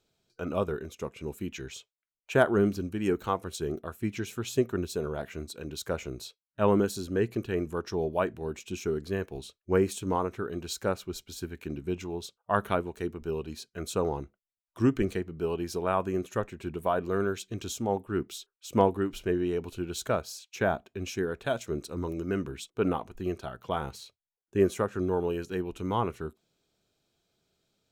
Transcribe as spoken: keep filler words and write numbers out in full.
and other instructional features. Chat rooms and video conferencing are features for synchronous interactions and discussions. L M Ss may contain virtual whiteboards to show examples, ways to monitor and discuss with specific individuals, archival capabilities, and so on. Grouping capabilities allow the instructor to divide learners into small groups. Small groups may be able to discuss, chat, and share attachments among the members, but not with the entire class. The instructor normally is able to monitor